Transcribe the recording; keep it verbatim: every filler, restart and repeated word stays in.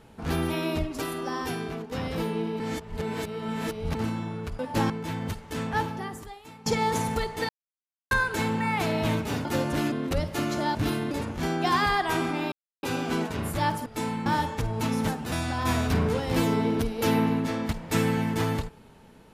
and just fly away. Forgot a class playing chess with the army man, with the chubby got our hands. That's when I goes from the fly away.